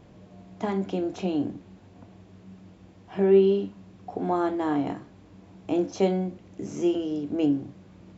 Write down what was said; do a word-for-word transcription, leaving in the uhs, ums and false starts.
Tan Kim Ching Hri Kumar Nair and Chen Zhiming